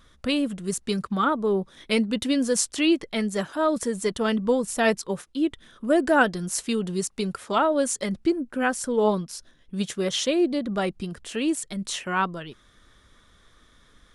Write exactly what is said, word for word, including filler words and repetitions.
paved with pink marble, and between the street and the houses that lined both sides of it were gardens filled with pink flowers and pink grass lawns, which were shaded by pink trees and shrubbery.